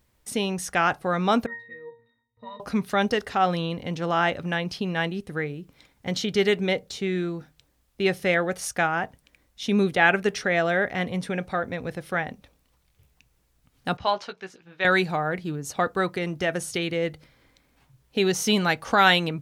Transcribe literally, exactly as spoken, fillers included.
Seeing Scott for a month or two, Paul confronted Colleen in July of nineteen ninety-three, and she did admit to the affair with Scott. She moved out of the trailer and into an apartment with a friend. Now, Paul took this very hard. He was heartbroken, devastated. He was seen like crying and